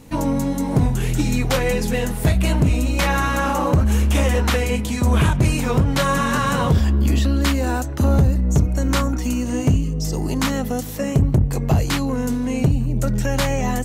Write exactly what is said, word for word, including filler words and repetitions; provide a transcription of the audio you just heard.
He always been faking me out. Can't make you happier now. Usually I put something on T V, so we never think about you and me. But today I